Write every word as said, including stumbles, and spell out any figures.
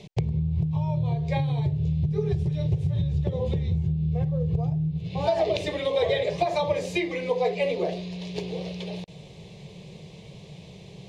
Oh my God. Do this for this, for this girl, please. Remember what? Plus, I want to see what it look like anyway. Plus, I want to see what it look like anyway.